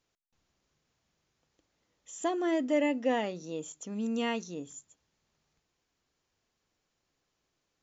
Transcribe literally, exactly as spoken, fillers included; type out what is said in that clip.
самая дорогая есть у меня есть